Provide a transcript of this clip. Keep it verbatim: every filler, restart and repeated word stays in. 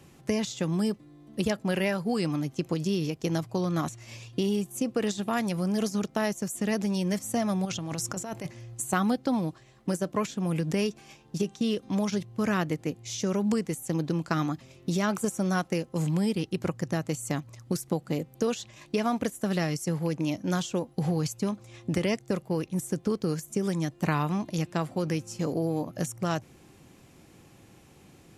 те, що ми, як ми реагуємо на ті події, які навколо нас. І ці переживання, вони розгортаються всередині, і не все ми можемо розказати. Саме тому ми запрошуємо людей, які можуть порадити, що робити з цими думками, як засинати в мирі і прокидатися у спокої. Тож, я вам представляю сьогодні нашу гостю, директорку Інституту зцілення травм, яка входить у склад